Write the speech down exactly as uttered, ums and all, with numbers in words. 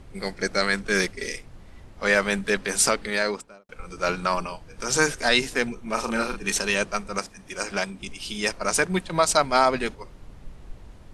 completamente de que obviamente pensó que me iba a gustar, pero en total no, no. Entonces ahí se, más o menos utilizaría tanto las mentiras blanquirijillas para ser mucho más amable con,